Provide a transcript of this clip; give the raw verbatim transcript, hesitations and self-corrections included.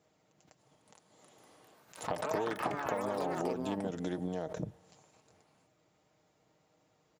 открой канал владимир грибняк